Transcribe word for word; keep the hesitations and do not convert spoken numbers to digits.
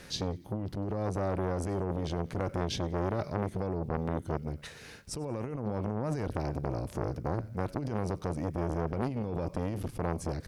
kultúra zárja az Eurovision kreténségeire, amik valóban működnek. Szóval a Renault Magnum azért állt bele a földbe, mert ugyanazok az idézőben innovatív, franciák